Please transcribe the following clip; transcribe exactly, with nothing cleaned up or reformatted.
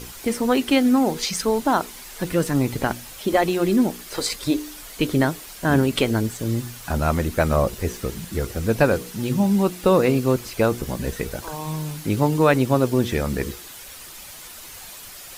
で、その意見の思想が、先ほどさんが言ってた、左寄りの組織的な、あの意見なんですよね。あの、アメリカのテストよりただ、日本語と英語違うと思うんですよ、性格。日本語は日本の文章を読んでる。